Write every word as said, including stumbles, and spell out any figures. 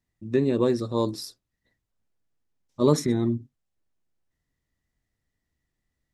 الدنيا بايظة خالص. خلاص يا عم.